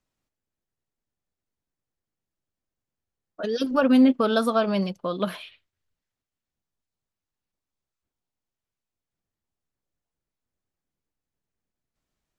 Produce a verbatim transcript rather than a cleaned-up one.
ولا اكبر منك ولا اصغر منك والله.